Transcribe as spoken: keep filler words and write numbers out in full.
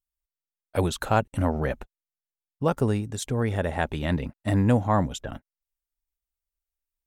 I was caught in a rip. Luckily, the story had a happy ending, and no harm was done.